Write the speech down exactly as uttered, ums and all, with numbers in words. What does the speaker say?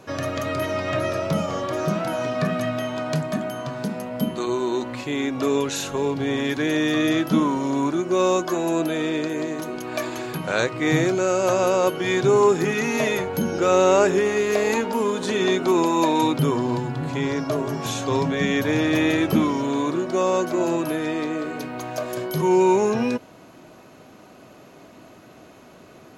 দক্ষিণ সমীরে দূর গগনে একলা বিরোহী গাহে বুঝি গো, দক্ষিণ সমীরে দূর গগনে কোন